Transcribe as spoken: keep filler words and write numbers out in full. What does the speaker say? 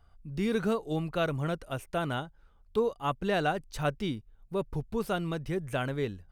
दीर्घ ओमकार म्हणत असताना तो आपल्याला छाती व फुफ्फुसांमध्ये जाणवेल.